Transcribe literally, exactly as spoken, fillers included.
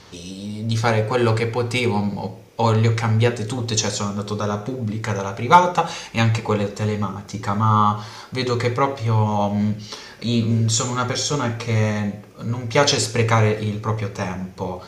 di fare quello che potevo, ho, ho, le ho cambiate tutte, cioè sono andato dalla pubblica, dalla privata e anche quella telematica, ma vedo che proprio mh, sono una persona che non piace sprecare il proprio tempo,